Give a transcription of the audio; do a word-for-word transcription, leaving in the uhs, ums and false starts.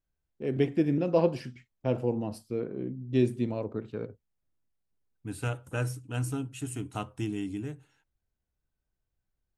E, beklediğimden daha düşük performanstı e, gezdiğim Avrupa ülkeleri. Mesela ben ben sana bir şey söyleyeyim tatlı ile ilgili.